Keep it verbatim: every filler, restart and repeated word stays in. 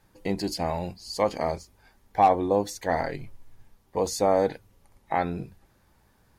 into town, such as Pavlovsky Posad and